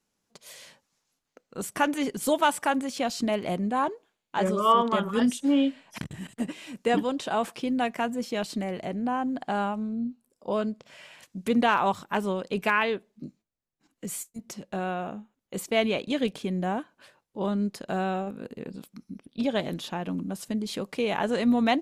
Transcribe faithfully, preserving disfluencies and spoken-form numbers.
Es kann sich, sowas kann sich ja schnell ändern. Also Ja, so der man weiß Wunsch, nie. der Wunsch auf Kinder kann sich ja schnell ändern. Ähm, und bin da auch, also egal, es sind, äh, es wären ja ihre Kinder und äh, ihre Entscheidungen. Das finde ich okay. Also im Moment